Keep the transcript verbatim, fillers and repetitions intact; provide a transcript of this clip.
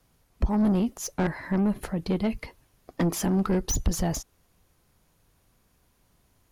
Pulmonates are hermaphroditic, and some groups possess